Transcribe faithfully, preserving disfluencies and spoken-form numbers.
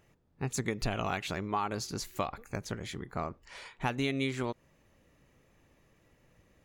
That's a good title, actually. Modest as fuck. That's what it should be called. Had the unusual...